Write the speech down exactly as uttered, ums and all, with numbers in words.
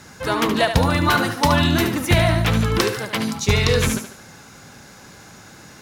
Там для пойманных вольных где выход через